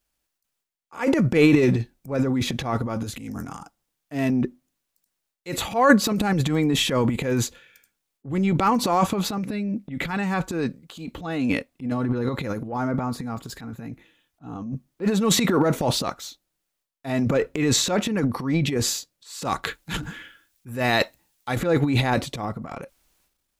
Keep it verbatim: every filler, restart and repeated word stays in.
I debated whether we should talk about this game or not. And it's hard sometimes doing this show because when you bounce off of something, you kind of have to keep playing it, you know, to be like, okay, like, why am I bouncing off this kind of thing? Um, it is no secret Redfall sucks. And, but it is such an egregious suck that I feel like we had to talk about it.